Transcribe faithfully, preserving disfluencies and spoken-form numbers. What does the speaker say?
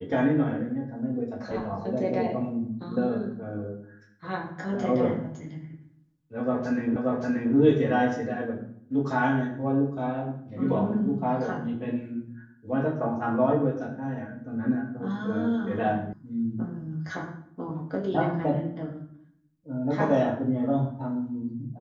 เหตุการณ์นิดหน่อยอะไรเงี้ยทำให้บริษัทไปค่ะต่อไม่เข้าได้ก็ใจได้เลยต้องอ๋อเลิกเออค่ะเข้าใจได้แล้วแบบเข้าใจได้แล้วแบบอันหนึงแล้วแบบอันหนึงก็คือเสียดายเสียดายแบบลูกค้าไงเพราะว่าลูกค้าอย่างอืที่บอกมลูกค้าแบบค่ะมีเป็นผมว่าสักสองสามร้อยบริษัทได้อะตอนนั้นอ่ะก็อ่เออเสีายดายอืมเออค่ะอ๋อก็ดีแล้วนะคะแต่นั่นเดี๋ยวเออแล้วกระค่ะ แตเป็นไงบ้างทำ